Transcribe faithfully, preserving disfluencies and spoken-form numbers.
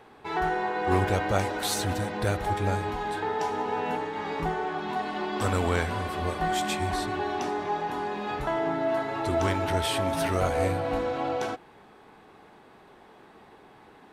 Rode our bikes through that dappled light, unaware of what was chasing, the wind rushing through our hair,